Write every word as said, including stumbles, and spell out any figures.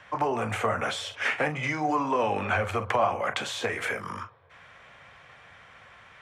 Infernus, and you alone have the power to save him.